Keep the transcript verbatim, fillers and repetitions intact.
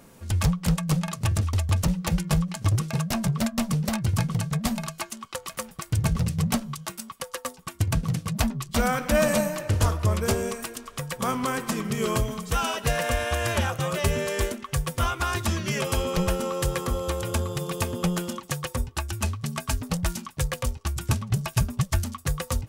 Ṣadé Àkàndé mama jí mi o. Ṣadé Àkàndé mama jí mi o.